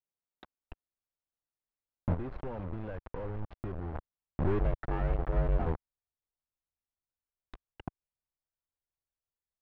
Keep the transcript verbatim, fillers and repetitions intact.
This one be like orange table. We like carrying going out.